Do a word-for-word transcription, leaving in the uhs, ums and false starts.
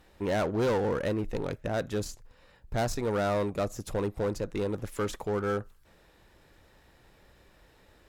at will or anything like that. Just passing around, got to twenty points at the end of the first quarter.